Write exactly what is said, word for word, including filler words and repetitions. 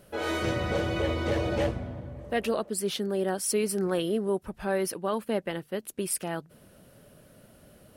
Federal opposition leader Susan Lee will propose welfare benefits be scaled